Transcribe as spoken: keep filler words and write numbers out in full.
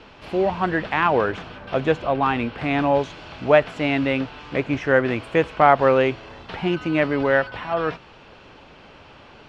four hundred hours of just aligning panels, wet sanding, making sure everything fits properly, painting everywhere, powder